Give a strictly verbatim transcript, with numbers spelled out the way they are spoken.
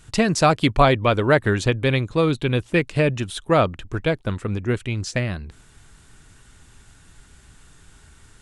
Tents occupied by the wreckers had been enclosed in a thick hedge of scrub to protect them from the drifting sand.